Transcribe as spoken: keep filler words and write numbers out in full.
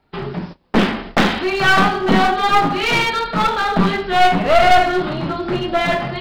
Se aos meus ouvidos contam os segredos lindos e